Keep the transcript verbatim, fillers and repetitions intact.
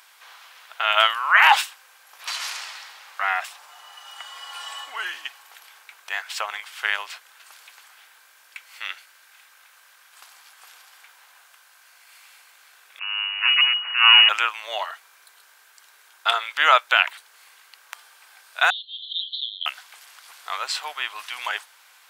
Uh, Wrath! Wrath. Whee! Damn, summoning failed. Hmm. A little more. Um, be right back. And now let's hope it will do my